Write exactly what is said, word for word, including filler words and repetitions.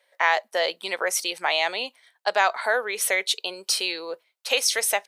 at the University of Miami about her research into taste receptors